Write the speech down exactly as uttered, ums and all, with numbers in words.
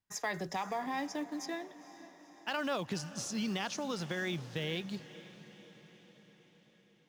As far as the top bar hives are concerned? I don't know, 'cause see, natural is a very vague